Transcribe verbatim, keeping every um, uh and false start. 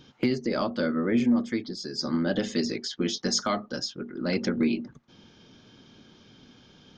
He is the author of original treatises on metaphysics which Descartes would later read.